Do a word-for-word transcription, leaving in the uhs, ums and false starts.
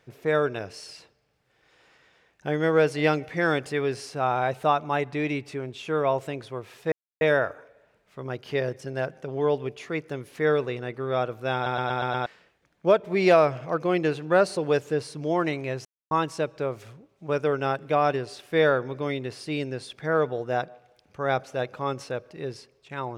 and fairness. I remember as a young parent, it was, uh, I thought my duty to ensure all things were fair for my kids and that the world would treat them fairly, and I grew out of that. What we uh, are going to wrestle with this morning is the concept of whether or not God is fair, and we're going to see in this parable that perhaps that concept is challenged.